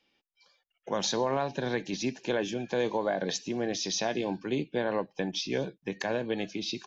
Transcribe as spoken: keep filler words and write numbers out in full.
Qualsevol altre requisit que la Junta de Govern estime necessari omplir per a l'obtenció de cada benefici concret.